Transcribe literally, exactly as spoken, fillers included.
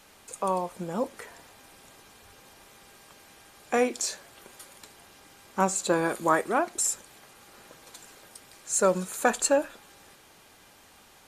of milk, eight Asda white wraps, some feta,